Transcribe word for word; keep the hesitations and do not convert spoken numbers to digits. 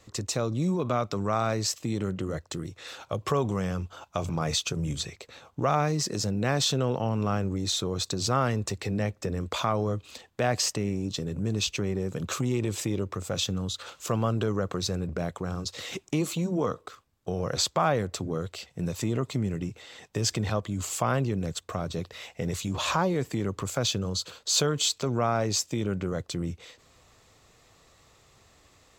to tell you about the Rise Theater Directory, a program of Maestra Music. Rise is a national online resource designed to connect and empower backstage and administrative and creative theater professionals from underrepresented backgrounds. If you work or aspire to work in the theater community, this can help you find your next project. And if you hire theater professionals, search the Rise Theater Directory